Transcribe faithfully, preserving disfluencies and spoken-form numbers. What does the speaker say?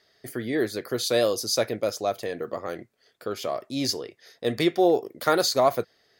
for years that Chris Sale is the second best left-hander behind Kershaw, easily. And people kind of scoff at